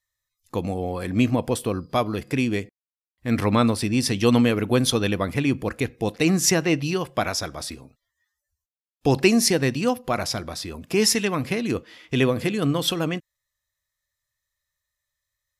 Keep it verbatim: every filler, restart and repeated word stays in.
Como el mismo apóstol Pablo escribe en Romanos y dice, yo no me avergüenzo del Evangelio porque es potencia de Dios para salvación. Potencia de Dios para salvación. ¿Qué es el Evangelio? El Evangelio no solamente